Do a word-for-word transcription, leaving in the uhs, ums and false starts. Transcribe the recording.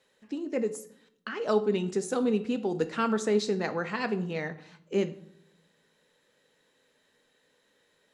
I think that it's eye-opening to so many people, the conversation that we're having here. It